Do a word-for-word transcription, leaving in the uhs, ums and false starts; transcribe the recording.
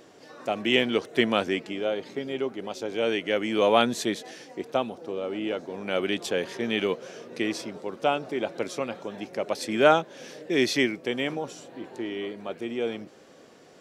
También los temas de equidad de género, que más allá de que ha habido avances, estamos todavía con una brecha de género que es importante. Las personas con discapacidad, es decir, tenemos este, en materia de